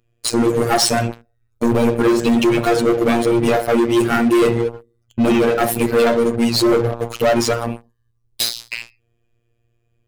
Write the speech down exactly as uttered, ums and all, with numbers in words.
Suluhu Hassan ubu president w'umukazi wo kubanza mu byafaayo bihangiye muri Afrika y'abarugwizo okutwariza hamwe